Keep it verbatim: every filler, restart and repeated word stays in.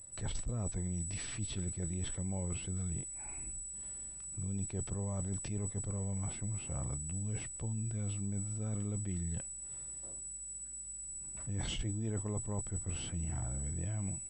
castrato, quindi è difficile che riesca a muoversi da lì. L'unica è provare il tiro che prova Massimo Sala, due sponde a smezzare la biglia e a seguire con la propria per segnare. Vediamo.